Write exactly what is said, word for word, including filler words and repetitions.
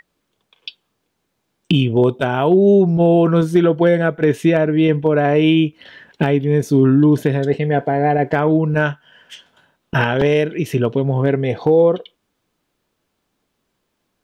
Y bota humo, no sé si lo pueden apreciar bien por ahí. Ahí tiene sus luces, déjenme apagar acá una. A ver, y si lo podemos ver mejor.